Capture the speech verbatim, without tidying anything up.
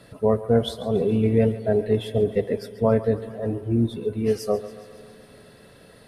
Workers on illegal plantations get exploited and huge areas of